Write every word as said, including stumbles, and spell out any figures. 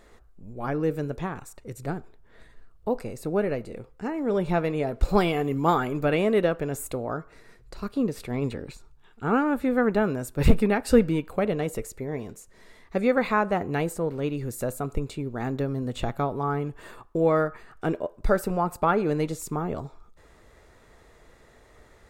Why live in the past? It's done. Okay, so what did I do? I didn't really have any plan in mind, but I ended up in a store talking to strangers. I don't know if you've ever done this, but it can actually be quite a nice experience. Have you ever had that nice old lady who says something to you random in the checkout line, or a person walks by you and they just smile?